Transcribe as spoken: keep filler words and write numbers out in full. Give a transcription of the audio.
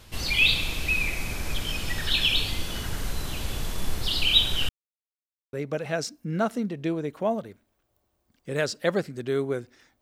But it has nothing to do with equality. It has everything to do with